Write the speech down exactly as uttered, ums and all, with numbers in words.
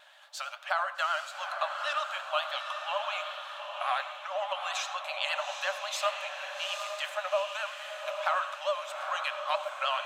So the paradigms look a little bit like a glowing, uh, normalish looking animal. Definitely something unique and different about them. The power glows bring it up a notch.